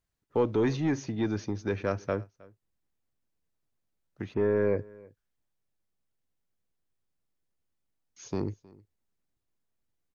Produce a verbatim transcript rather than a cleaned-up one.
Pô, dois dias seguidos assim, se deixar, sabe? Porque, sim.